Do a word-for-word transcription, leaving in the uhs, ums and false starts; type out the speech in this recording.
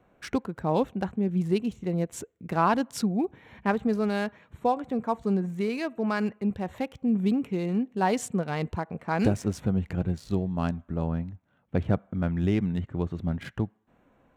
Stück gekauft und dachte mir, wie säge ich die denn jetzt gerade zu? Da habe ich mir so eine Vorrichtung gekauft, so eine Säge, wo man in perfekten Winkeln Leisten reinpacken kann. Das ist für mich gerade so mindblowing, weil ich habe in meinem Leben nicht gewusst, dass man Stuck